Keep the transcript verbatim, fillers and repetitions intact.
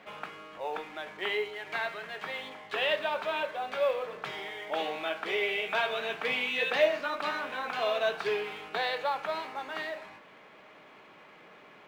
Oh ma fille, ma bonne fille, j'ai déjà fait un euro dessus. Oh ma fille, ma bonne fille, les enfants n'en aura-tu? Les enfants, ma mère.